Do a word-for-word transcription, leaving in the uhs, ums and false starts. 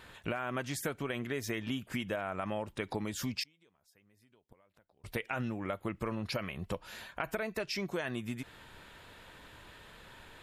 La magistratura inglese liquida la morte come suicidio, ma sei mesi dopo l'Alta Corte annulla quel pronunciamento. A trentacinque anni di